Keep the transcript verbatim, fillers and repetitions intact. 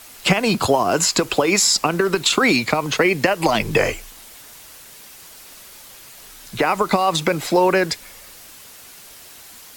Kenny Claus to place under the tree come trade deadline day. Gavrikov's been floated.